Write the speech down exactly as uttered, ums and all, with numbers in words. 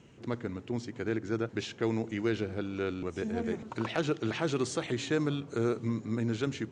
تمكن من التونسي كذلك زاد باش كونه يواجه الوباء هذا. الحجر الحجر الصحي الشامل ما ينجمش